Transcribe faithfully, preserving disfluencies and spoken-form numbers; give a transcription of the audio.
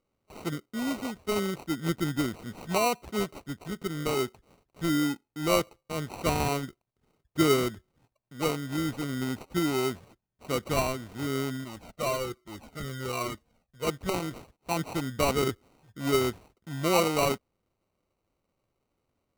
some easy things that you can do, some small tweaks that you can make to look and sound good when using these tools such as Zoom or Skype or StreamYard. Webcams function better with more like